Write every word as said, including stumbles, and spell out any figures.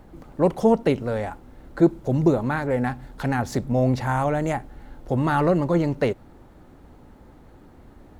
รถโคตรติดเลยอ่ะคือผมเบื่อมากเลยนะขนาดสิบโมงเช้าแล้วเนี่ยผมมารถมันก็ยังติด